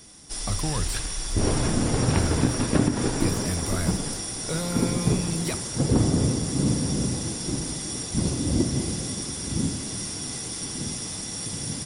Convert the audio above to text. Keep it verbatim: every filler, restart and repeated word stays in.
Akkoord. Get Empire. Uh, ja.